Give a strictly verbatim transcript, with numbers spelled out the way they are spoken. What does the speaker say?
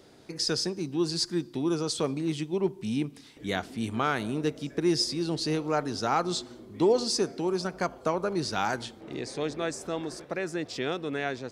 sessenta e duas escrituras às famílias de Gurupi e afirma ainda que precisam ser regularizados doze setores na capital da Amizade. Isso, hoje nós estamos presenteando, né, a